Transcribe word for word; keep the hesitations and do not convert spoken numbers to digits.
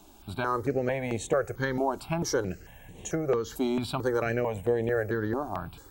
down, people maybe start to pay more attention to those fees, something that I know is very near and dear to your heart.